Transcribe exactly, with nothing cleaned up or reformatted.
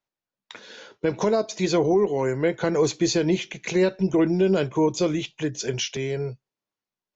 Beim Kollaps dieser Hohlräume kann aus bisher nicht geklärten Gründen ein kurzer Lichtblitz entstehen.